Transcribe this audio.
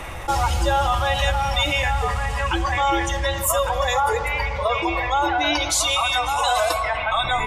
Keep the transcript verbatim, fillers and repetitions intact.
راح جامل بنيتك حق ما جبل سويتك رغم ما فيك شي